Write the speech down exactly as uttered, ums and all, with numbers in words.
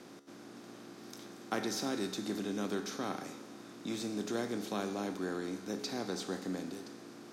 I decided to give it another try, using the Dragonfly library that Tavis recommended.